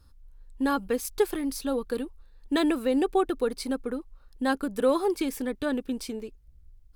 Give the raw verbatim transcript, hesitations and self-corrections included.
నా బెస్ట్ ఫ్రెండ్స్లో ఒకరు నన్ను వెన్నుపోటు పొడిచినప్పుడు నాకు ద్రోహం చేసినట్టు అనిపించింది.